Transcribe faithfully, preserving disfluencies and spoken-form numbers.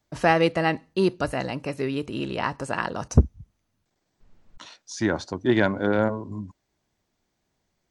A felvételen épp az ellenkezőjét éli át az állat. Sziasztok! Igen,